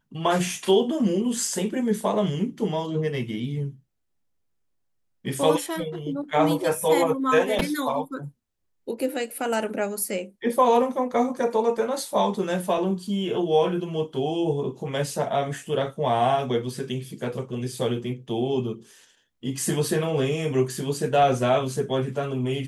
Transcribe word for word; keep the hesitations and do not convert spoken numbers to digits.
Mas todo mundo sempre me fala muito mal do Renegade. Me falou que Poxa, é um nunca me carro que atola disseram mal até no dele, não. asfalto. O que foi que falaram pra você? E falaram que é um carro que atola até no asfalto, né? Falam que o óleo do motor começa a misturar com a água e você tem que ficar trocando esse óleo o tempo todo. E que se você não lembra, ou que se você dá azar, você pode estar no meio